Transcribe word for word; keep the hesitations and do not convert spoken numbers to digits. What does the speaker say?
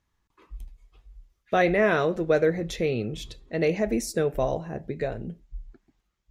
By now the weather had changed, and a heavy snowfall had begun.